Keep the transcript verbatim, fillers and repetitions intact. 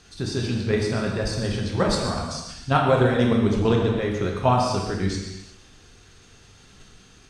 decisions based on a destination's restaurants, not whether anyone was willing to pay for the costs of producing